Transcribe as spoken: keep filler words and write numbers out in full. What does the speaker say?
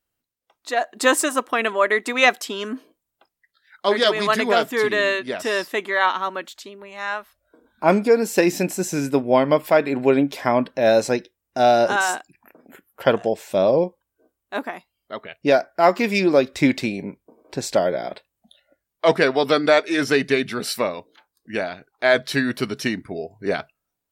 Just, just as a point of order, do we have team? Oh, or yeah, do we, we want do to go through team. to yes. to figure out how much team we have. I'm gonna say since this is the warm up fight, it wouldn't count as like a uh, credible foe. Okay. Okay. Yeah, I'll give you like two team to start out. Okay, well then that is a dangerous foe. Yeah, add two to the team pool. Yeah.